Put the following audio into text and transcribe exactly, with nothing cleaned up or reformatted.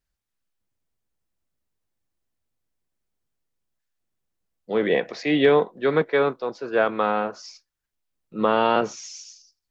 Muy bien, pues sí, yo, yo me quedo entonces ya más, más.